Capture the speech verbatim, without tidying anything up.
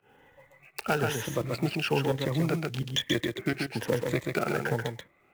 Alles, was es nicht schon seit Jahrhunderten gibt, wird höchstens als Sekte anerkannt.